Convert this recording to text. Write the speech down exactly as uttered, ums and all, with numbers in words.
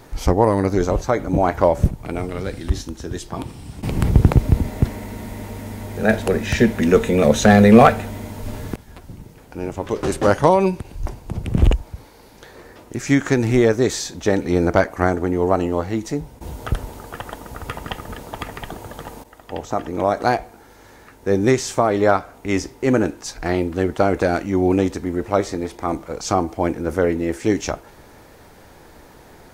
So what I'm going to do is I'll take the mic off and I'm going to let you listen to this pump. And that's what it should be looking or sounding like. And then if I put this back on, if you can hear this gently in the background when you're running your heating, or something like that, then this failure is imminent, and there's no doubt you will need to be replacing this pump at some point in the very near future.